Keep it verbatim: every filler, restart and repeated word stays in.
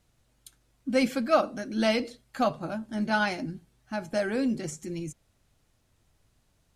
They forgot that lead, copper, and iron have their own destinies.